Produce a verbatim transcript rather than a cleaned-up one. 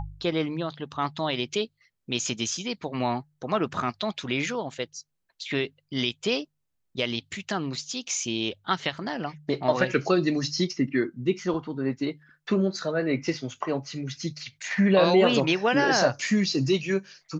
quel est le mieux entre le printemps et l'été, mais c'est décidé pour moi. Hein. Pour moi, le printemps, tous les jours, en fait. Parce que l'été, il y a les putains de moustiques, c'est infernal. Hein, mais en, en fait, le problème des moustiques, c'est que dès que c'est le retour de l'été, tout le monde se ramène avec son spray anti-moustique qui pue la oh merde. Oui, mais voilà. Ça pue, c'est dégueu. Tout